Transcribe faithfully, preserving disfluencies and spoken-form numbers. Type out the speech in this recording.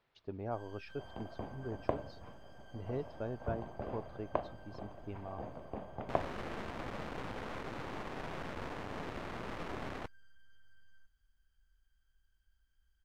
Mehrere Schriften zum Umweltschutz und hält weltweit Vorträge zu diesem Thema.